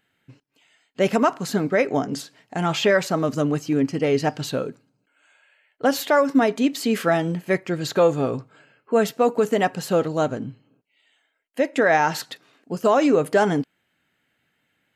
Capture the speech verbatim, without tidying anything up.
They come up with some great ones, and I'll share some of them with you in today's episode. Let's start with my deep-sea friend, Victor Vescovo, who I spoke with in episode eleven. Victor asked, with all you have done in